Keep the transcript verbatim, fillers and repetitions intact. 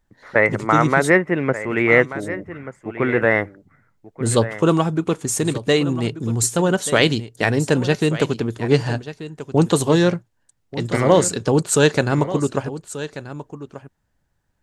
فاهم، مع بتبتدي مع في س- زيادة المسؤوليات و... وكل ده يعني. بالظبط، كل ما الواحد بيكبر في السن بتلاقي ان المستوى نفسه عالي. يعني انت المشاكل اللي انت كنت بتواجهها وانت صغير، انت خلاص، انت وانت صغير كان همك كله تروح